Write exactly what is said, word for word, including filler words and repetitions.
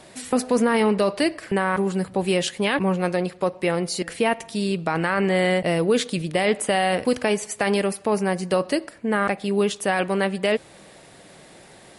Rozpoznają dotyk na różnych powierzchniach. Można do nich podpiąć kwiatki, banany, łyżki, widelce. Płytka jest w stanie rozpoznać dotyk na takiej łyżce albo na widelcu.